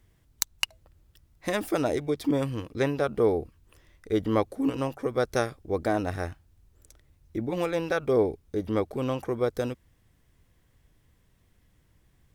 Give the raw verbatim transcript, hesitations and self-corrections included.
Hemfa na ibotum ehu Linda Doll, edwumakuw no nkorobata wɔ Ghana ha. Ibohu Linda Doll edwumakuw no nkorobata no